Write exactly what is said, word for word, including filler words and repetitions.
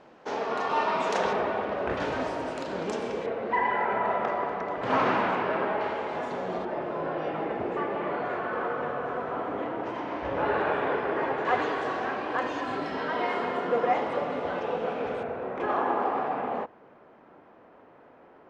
Dobre?